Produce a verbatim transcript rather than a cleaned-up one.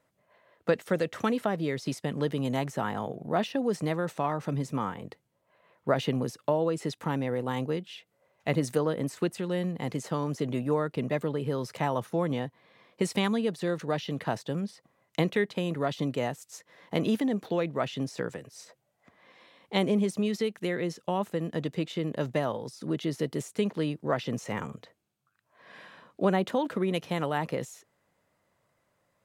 But for the twenty-five years he spent living in exile, Russia was never far from his mind. Russian was always his primary language. At his villa in Switzerland and his homes in New York and Beverly Hills, California, his family observed Russian customs, entertained Russian guests, and even employed Russian servants. And in his music, there is often a depiction of bells, which is a distinctly Russian sound. When I told Karina Kanellakis